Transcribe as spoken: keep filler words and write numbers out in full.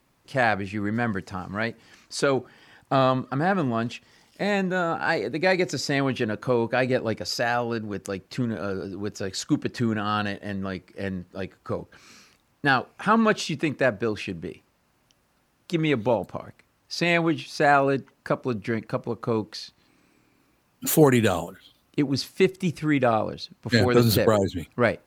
cab, as you remember, Tom, right? So um, I'm having lunch, and uh, I the guy gets a sandwich and a Coke. I get like a salad with like tuna, uh, with like scoop of tuna on it, and like and like a Coke. Now, how much do you think that bill should be? Give me a ballpark. Sandwich, salad, couple of drink, couple of Cokes. Forty dollars. It was fifty-three dollars before yeah, the tip. Doesn't surprise me. Right.